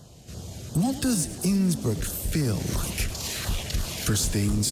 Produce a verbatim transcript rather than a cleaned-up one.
What does Innsbruck feel like? For Stains